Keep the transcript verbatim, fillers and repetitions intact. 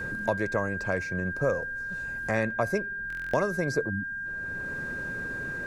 object orientation in Perl. And I think one of the things that